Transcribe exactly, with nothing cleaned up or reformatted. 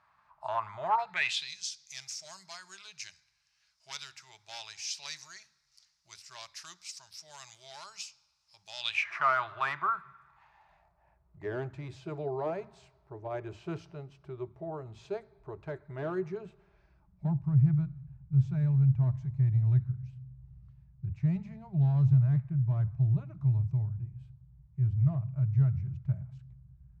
on moral bases informed by religion, whether to abolish slavery, withdraw troops from foreign wars, abolish child labor, guarantee civil rights, provide assistance to the poor and sick, protect marriages, or prohibit the sale of intoxicating liquors. The changing of laws enacted by political authorities is not a judge's task.